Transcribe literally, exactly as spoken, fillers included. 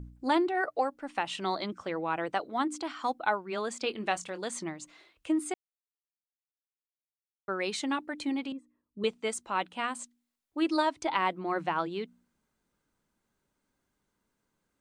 Lender or professional in Clearwater that wants to help our real estate investor listeners consider collaboration opportunities with this podcast. We'd love to add more value